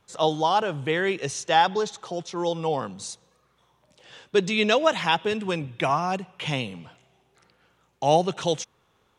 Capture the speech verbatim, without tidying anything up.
a lot of very established cultural norms. But do you know what happened when God came? All the culture